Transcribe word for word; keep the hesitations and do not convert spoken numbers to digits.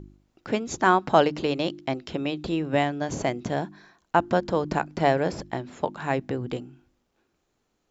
Queenstown Polyclinic and Community Wellness Centre, Upper Toh Tuck Terrace and Fook Hai Building.